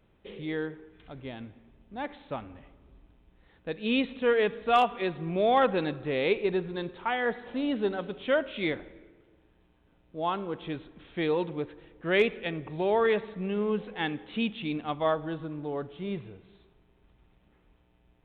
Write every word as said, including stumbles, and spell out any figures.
here again next Sunday. That Easter itself is more than a day, it is an entire season of the church year. One which is filled with great and glorious news and teaching of our risen Lord Jesus.